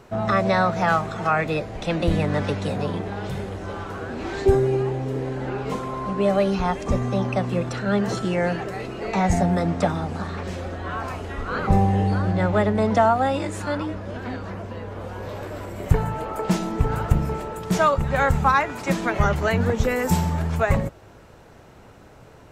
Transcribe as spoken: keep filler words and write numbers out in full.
I know how hard it can be in the beginning. You really have to think of your time here as a mandala. You know what a mandala is, honey? So there are five different love languages, but